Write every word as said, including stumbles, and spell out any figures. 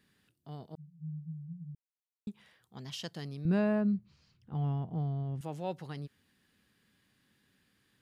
On on on achète un immeuble, on on va voir pour un